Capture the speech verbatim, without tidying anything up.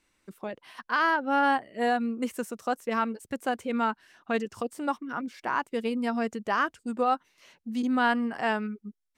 Gefreut. Aber, ähm, nichtsdestotrotz, wir haben das Pizzathema heute trotzdem noch mal am Start. Wir reden ja heute da drüber, wie man, ähm